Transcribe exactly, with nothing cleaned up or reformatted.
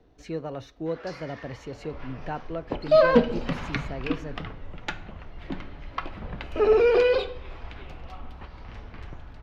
de les quotes de depreciació comptable que tindria l'equip si s'hagués